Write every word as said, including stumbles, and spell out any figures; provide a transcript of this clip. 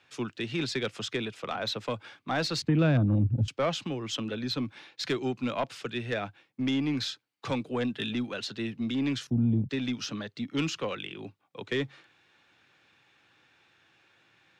Det er helt sikkert forskelligt for dig. Så for mig så stiller jeg nogle spørgsmål, som der ligesom skal åbne op for det her meningskongruente liv, altså det meningsfulde liv, det liv, som at de ønsker at leve. Okay?